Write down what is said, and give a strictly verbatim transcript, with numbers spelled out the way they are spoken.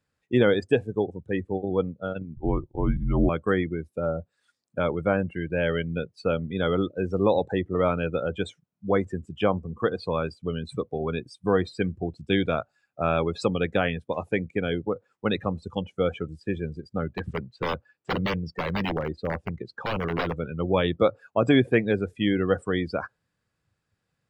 you know, it's difficult for people, and and or, or you know, I agree with uh, uh, with Andrew there in that um, you know, there's a lot of people around there that are just waiting to jump and criticise women's football, and it's very simple to do that uh, with some of the games. But I think, you know, when it comes to controversial decisions, it's no different to, to the men's game anyway. So I think it's kind of irrelevant in a way. But I do think there's a few of the referees that